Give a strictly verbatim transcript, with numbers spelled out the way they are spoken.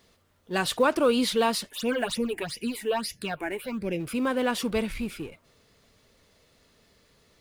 Las cuatro islas son las únicas islas que aparecen por encima de la superficie.